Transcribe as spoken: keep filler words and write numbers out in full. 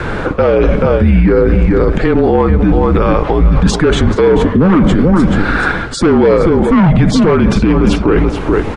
Uh, uh, the uh, panel on on uh, on the discussion of origins. So, uh, so before we get started today, let's pray. Let's pray.